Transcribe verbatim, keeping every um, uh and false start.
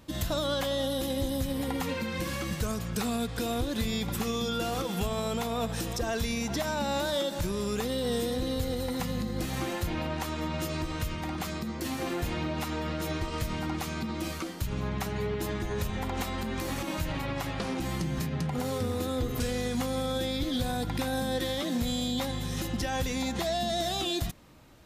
ଥରେ ଦଗ୍ଧ କରି ଫୁଲ ବନ ଚାଲି ଯାଏ ଦୂରେ